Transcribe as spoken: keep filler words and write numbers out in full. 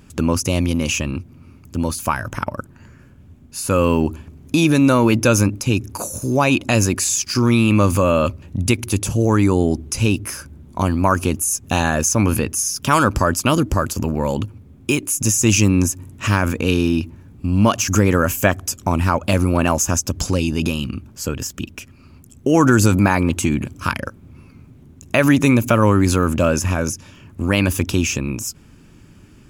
the most ammunition, the most firepower. So even though it doesn't take quite as extreme of a dictatorial take on markets as some of its counterparts in other parts of the world, its decisions have a much greater effect on how everyone else has to play the game, so to speak. Orders of magnitude higher. Everything the Federal Reserve does has ramifications